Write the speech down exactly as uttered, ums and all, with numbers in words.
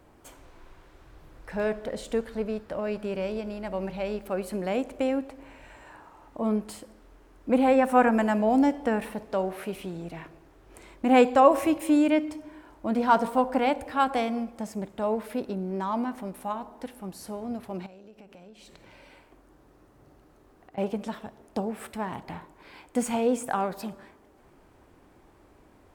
gehört ein Stückchen weit auch in die Reihen hinein, die wir haben von unserem Leitbild. Und wir haben ja vor einem Monat dürfen die Taufe feiern. Wir haben die Taufe gefeiert und ich habe davon geredet, dass wir die Taufe im Namen vom Vater, vom Sohn und vom Heiligen Geist eigentlich getauft werden. Das heisst also,